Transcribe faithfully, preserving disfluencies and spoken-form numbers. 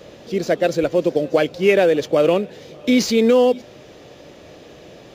ir sacarse la foto con cualquiera del escuadrón, y si no,